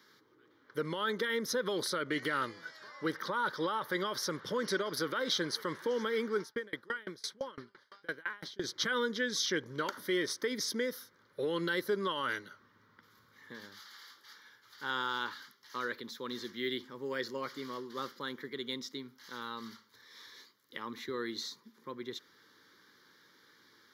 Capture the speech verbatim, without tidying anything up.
The mind games have also begun, with Clark laughing off some pointed observations from former England spinner Graham Swan that the Ashes challengers should not fear Steve Smith or Nathan Lyon. uh, I reckon Swanee's a beauty. I've always liked him. I love playing cricket against him. Um, yeah, I'm sure he's probably just